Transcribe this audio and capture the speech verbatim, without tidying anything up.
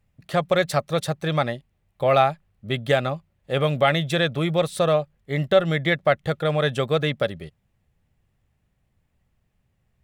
ପରୀକ୍ଷା ପରେ ଛାତ୍ରଛାତ୍ରୀମାନେ କଳା, ବିଜ୍ଞାନ ଏବଂ ବାଣିଜ୍ୟରେ ଦୁଇ ବର୍ଷର ଇଣ୍ଟରମିଡିଏଟ୍ ପାଠ୍ୟକ୍ରମରେ ଯୋଗ ଦେଇପାରିବେ ।